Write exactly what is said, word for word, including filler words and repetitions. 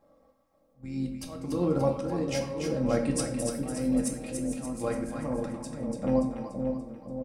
we talked a little bit about the intro, and like it's like it's like it's like like I don't know, like I don't know.